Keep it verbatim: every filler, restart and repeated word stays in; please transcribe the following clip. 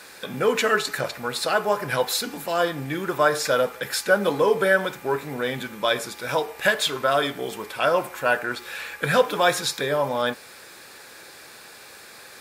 No charge to customers, Cyblock can help simplify new device setup, extend the low bandwidth working range of devices to help pets or valuables with tile trackers, and help devices stay online.